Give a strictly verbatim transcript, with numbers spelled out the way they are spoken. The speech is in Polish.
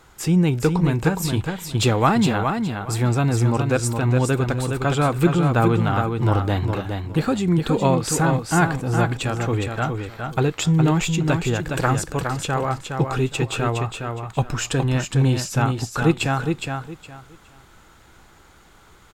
dokumentacji, dokumentacji działania, działania związane z morderstwem młodego taksówkarza wyglądały na mordęgę. Nie chodzi mi tu o sam akt zabicia człowieka, ale czynności takie jak transport ciała, ukrycie ciała, opuszczenie miejsca ukrycia,